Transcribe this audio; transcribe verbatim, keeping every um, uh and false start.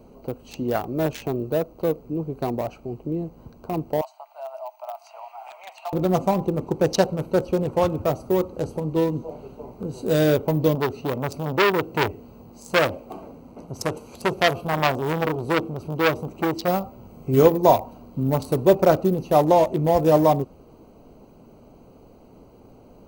të këqia. Me shëndet, nuk i kam bashkëpunë të mirë, kam pastat edhe operacione. Dhe me thonë ti me ku peqet me këtë që një fali pastot, e së më ndonë dhe këqia. Me së më ndonë ti, se, se të farësh namazë, dhe më rëvëzot, me së më ndonë asë në të keqa, jo vëlla, mos të bë për atyni që Allah, i madhi Allah,